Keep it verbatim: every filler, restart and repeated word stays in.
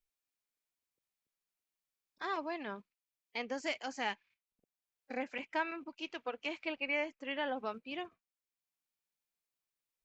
Ah, bueno. Entonces, o sea, refrescame un poquito, ¿por qué es que él quería destruir a los vampiros?